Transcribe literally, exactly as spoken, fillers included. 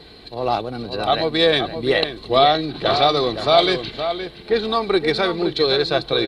Hola, buenas noches. Estamos bien, bien. Juan Casado González, que es un hombre que sabe mucho de esas tradiciones.